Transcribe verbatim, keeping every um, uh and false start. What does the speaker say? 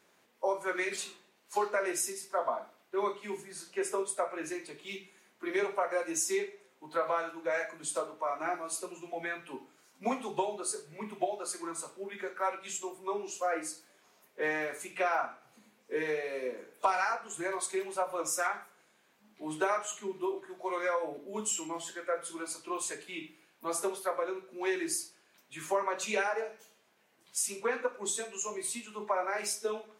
obviamente, fortalecer esse trabalho. Então aqui eu fiz questão de estar presente aqui, primeiro para agradecer o trabalho do GAECO no estado do Paraná. Nós estamos num momento muito bom da, muito bom da segurança pública. Claro que isso não, não nos faz é, ficar é, parados, né? Nós queremos avançar. Os dados que o, que o coronel Hudson, nosso secretário de Segurança, trouxe aqui, nós estamos trabalhando com eles de forma diária. cinquenta por cento dos homicídios do Paraná estão